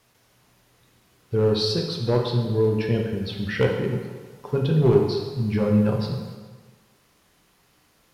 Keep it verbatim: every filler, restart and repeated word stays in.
There are six boxing world champions from Sheffield: Clinton Woods and Johnny Nelson.